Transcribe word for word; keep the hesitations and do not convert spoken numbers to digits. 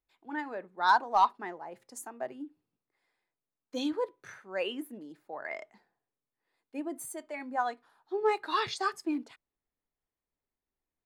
When I would rattle off my life to somebody, they would praise me for it. They would sit there and be all like, oh my gosh, that's fantastic.